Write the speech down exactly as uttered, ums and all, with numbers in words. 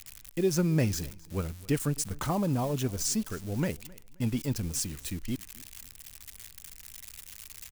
It is amazing what a difference the common knowledge of a secret will make in the intimacy of two people.